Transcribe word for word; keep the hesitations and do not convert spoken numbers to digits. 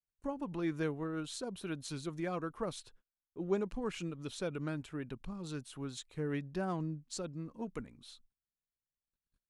Probably there were subsidences of the outer crust. When a portion of the sedimentary deposits was carried down, sudden openings.